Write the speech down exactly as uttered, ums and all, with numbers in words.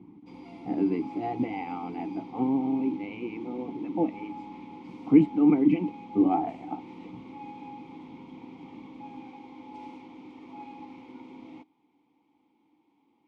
as they sat down at the only table in the place, Crystal Merchant laughed.